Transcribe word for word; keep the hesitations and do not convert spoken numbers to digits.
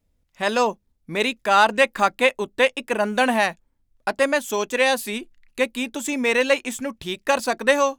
Hello! ਮੇਰੀ ਕਾਰ ਦੇ ਖਾਕੇ ਉੱਤੇ ਇੱਕ ਰੰਦਣ ਹੈ ਅਤੇ ਮੈਂ ਸੋਚ ਰਿਹਾ ਸੀ ਕਿ ਕੀ ਤੁਸੀਂ ਮੇਰੇ ਲਈ ਇਸ ਨੂੰ ਠੀਕ ਕਰ ਸਕਦੇ ਹੋ।